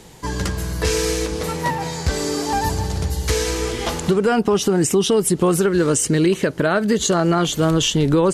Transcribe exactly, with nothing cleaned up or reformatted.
Dobar dan, poštovani slušalci, pozdravlja vas Miliha Pravdić, a naš današnji gost